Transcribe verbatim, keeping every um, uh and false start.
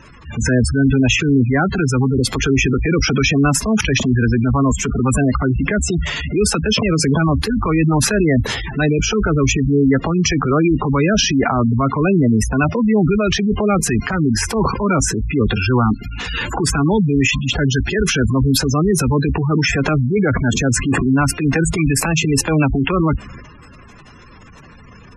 Ze względu na silny wiatr zawody rozpoczęły się dopiero przed osiemnastą, wcześniej zrezygnowano z przeprowadzenia kwalifikacji i ostatecznie rozegrano tylko jedną serię. Najlepszy okazał się Japończyk Ryu Kobayashi, a dwa kolejne miejsca na podium wywalczyli Polacy Kamil Stoch oraz Piotr Żyła. W Kusamo odbyły się dziś także pierwsze w nowym sezonie zawody Pucharu Świata w biegach narciarskich na sprinterskim dystansie niespełna półtora